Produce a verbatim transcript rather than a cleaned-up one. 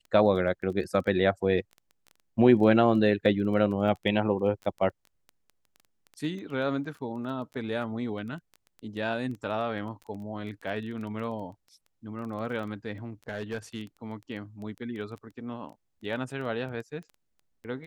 Ishikawa, ¿verdad? Creo que esa pelea fue muy buena donde el Kaiju número nueve apenas logró escapar. Sí, realmente fue una pelea muy buena. Y ya de entrada vemos como el Kaiju número, número nueve realmente es un Kaiju así como que muy peligroso porque no llegan a ser varias veces. Creo que